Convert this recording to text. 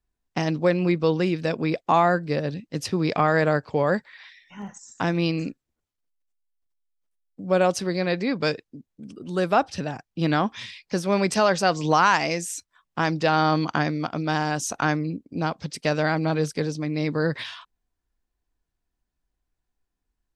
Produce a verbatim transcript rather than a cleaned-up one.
And when we believe that we are good, it's who we are at our core. Yes. I mean, what else are we going to do but live up to that, you know? Because when we tell ourselves lies, I'm dumb, I'm a mess, I'm not put together, I'm not as good as my neighbor,